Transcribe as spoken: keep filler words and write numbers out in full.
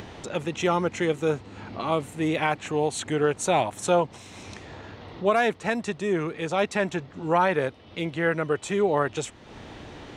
of the geometry of the of the actual scooter itself. So what I tend to do is I tend to ride it in gear number two, or just